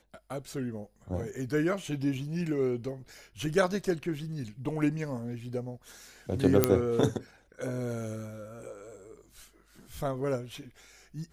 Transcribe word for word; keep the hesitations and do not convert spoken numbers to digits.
Absolument. Ouais. Ouais. Et d'ailleurs, j'ai des vinyles. Dans... J'ai gardé quelques vinyles, dont les miens, hein, évidemment. Ah, tu as bien euh, fait. euh... Enfin, voilà. J'ai...